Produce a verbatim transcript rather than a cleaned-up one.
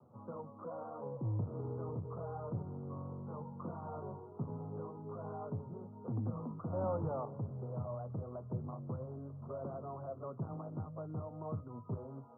So crowded, so crowded, so crowded, so crowded, it's so crowded. Hell yeah. They all acting like they my friends, but I don't have no time right now for no more new friends.